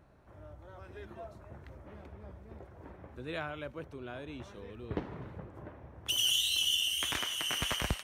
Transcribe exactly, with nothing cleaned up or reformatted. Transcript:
Más lejos. Tendrías que haberle puesto un ladrillo, boludo.